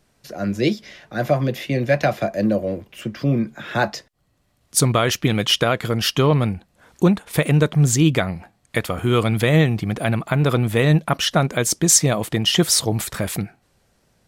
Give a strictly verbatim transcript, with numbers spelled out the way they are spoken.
an sich einfach mit vielen Wetterveränderungen zu tun hat. Zum Beispiel mit stärkeren Stürmen und verändertem Seegang, etwa höheren Wellen, die mit einem anderen Wellenabstand als bisher auf den Schiffsrumpf treffen.